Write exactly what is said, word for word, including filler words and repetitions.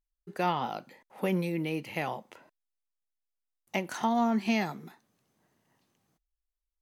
God when you need help and call on Him.